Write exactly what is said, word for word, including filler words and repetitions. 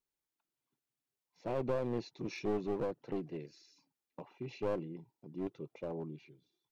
Snyder missed two shows over three days, officially due to travel issues.